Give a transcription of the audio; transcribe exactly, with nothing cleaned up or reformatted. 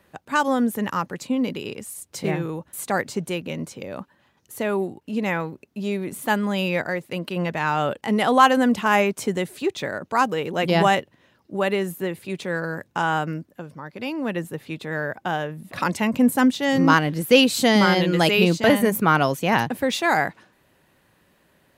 problems and opportunities to yeah. start to dig into. So, you know, you suddenly are thinking about, and a lot of them tie to the future broadly, like yeah. what what is the future um, of marketing? What is the future of content consumption? Monetization, Monetization, like new business models, yeah. For sure.